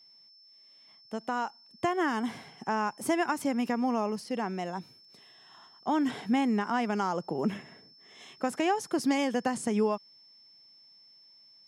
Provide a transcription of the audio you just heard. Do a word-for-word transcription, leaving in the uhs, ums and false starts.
Tota, tänään ää, se asia, mikä mulla on ollut sydämellä, on mennä aivan alkuun. Koska joskus meiltä tässä juo